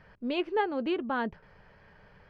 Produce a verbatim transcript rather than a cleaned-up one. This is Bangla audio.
মেঘনা নদীর বাঁধ।